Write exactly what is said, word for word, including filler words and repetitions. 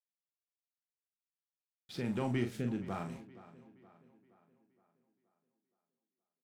saying, don't be offended by me.